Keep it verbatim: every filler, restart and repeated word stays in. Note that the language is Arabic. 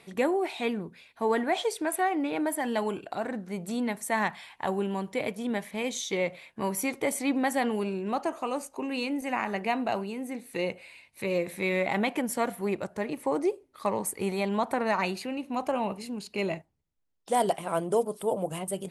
الجو حلو. هو الوحش مثلا ان هي مثلا لو الارض دي نفسها او المنطقة دي ما فيهاش مواسير تسريب مثلا، والمطر خلاص كله ينزل على جنب او ينزل في في في اماكن صرف ويبقى الطريق فاضي خلاص، هي المطر عايشوني في مطر وما فيش مشكلة. لا لا، عندهم الطرق مجهزه